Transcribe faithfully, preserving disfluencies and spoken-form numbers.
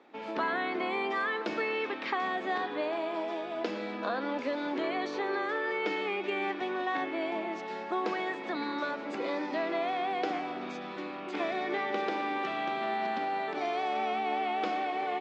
Finding I'm free because of it. Unconditionally giving love is the wisdom of tenderness. Tenderness.